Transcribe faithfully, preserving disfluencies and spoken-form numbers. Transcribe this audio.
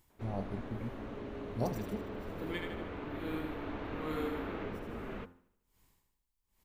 Je me rappelle plus. Non, c'est tout.